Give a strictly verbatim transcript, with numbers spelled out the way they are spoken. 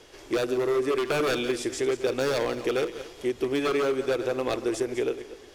याचबरोबर जे रिटायर झालेले शिक्षक आहेत त्यांनाही आवाहन केलं की तुम्ही जर या विद्यार्थ्यांना मार्गदर्शन केलं